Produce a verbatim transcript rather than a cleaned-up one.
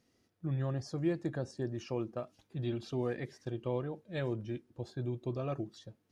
L'Unione Sovietica si è disciolta ed il suo ex territorio è oggi posseduto dalla Russia.